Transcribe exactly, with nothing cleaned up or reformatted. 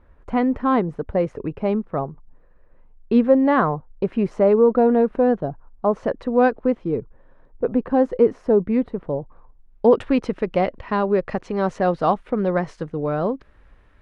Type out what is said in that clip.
ten times the place that we came from. Even now, if you say we'll go no further, I'll set to work with you. But because it's so beautiful, ought we to forget how we're cutting ourselves off from the rest of the world?